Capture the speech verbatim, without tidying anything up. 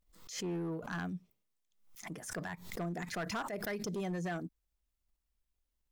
to, um, I guess, go back, going back to our topic, right, to be in the zone.